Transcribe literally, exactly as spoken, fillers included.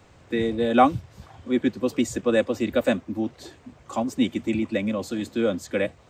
lang. Og vi putter på spisser på det på cirka femten fot. Kan snike til litt lenger også hvis du ønsker det.